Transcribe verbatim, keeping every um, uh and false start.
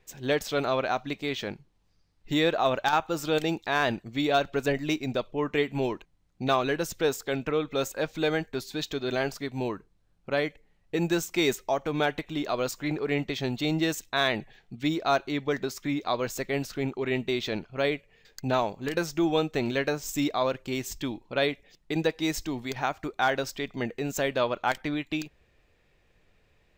Let's run our application. Here our app is running and we are presently in the portrait mode. Now let us press Ctrl plus F eleven to switch to the landscape mode. Right? In this case, automatically our screen orientation changes and we are able to see our second screen orientation. Right? Now let us do one thing. Let us see our case two. Right? In the case two, we have to add a statement inside our activity.